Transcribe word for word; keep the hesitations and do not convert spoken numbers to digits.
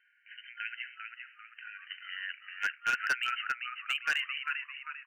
Exatamente, bem parecido.